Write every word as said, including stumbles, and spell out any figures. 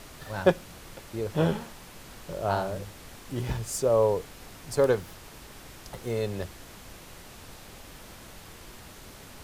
Wow, beautiful. uh, um, yeah, so sort of in